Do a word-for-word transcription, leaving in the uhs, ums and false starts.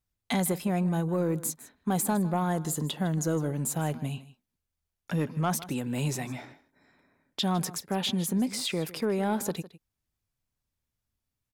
As if hearing my words, my son writhes and turns over inside me. It must be amazing. John's expression is a mixture of curiosity